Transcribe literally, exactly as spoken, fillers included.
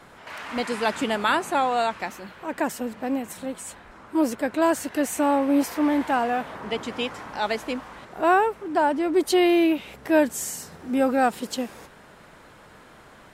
Mergeți la cinema sau acasă? Acasă, pe Netflix. Muzică clasică sau instrumentală. De citit? Aveți timp? A, da, de obicei cărți biografice.